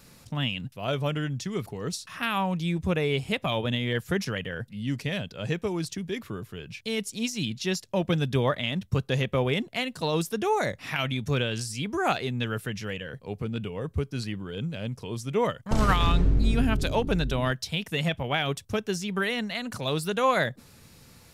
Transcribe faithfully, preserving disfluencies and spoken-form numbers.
Plain. five hundred two, of course. How do you put a hippo in a refrigerator? You can't. A hippo is too big for a fridge. It's easy. Just open the door and put the hippo in and close the door. How do you put a zebra in the refrigerator? Open the door, put the zebra in, and close the door. Wrong. You have to open the door, take the hippo out, put the zebra in, and close the door.